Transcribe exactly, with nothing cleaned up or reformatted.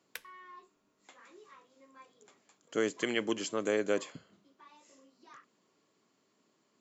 то есть ты мне будешь надоедать